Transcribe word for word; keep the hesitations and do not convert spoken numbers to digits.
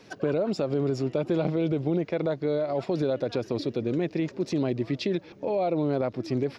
Sperăm să avem rezultate la fel de bune, chiar dacă au fost de data aceasta o sută de metri, puțin mai dificil. O armă mi-a dat puțin de